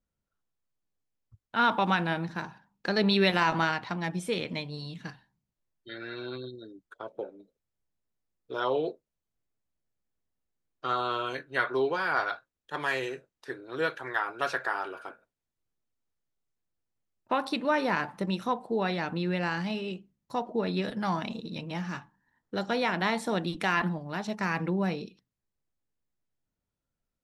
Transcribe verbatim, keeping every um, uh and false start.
อ่าประมาณนั้นค่ะก็เลยมีเวลามาทำงานพิเศษในนี้ค่ะอืมครับผมแล้วเอ่ออยากรู้ว่าทำไมถึงเลือกทำงานราชการล่ะครับเพราะคิดว่าอยากจะมีครอบครัวอยากมีเวลาให้ครอบครัวเยอะหน่อยอย่างเงี้ยค่ะแล้วก็อยากได้สวัสดิการของราชการด้วย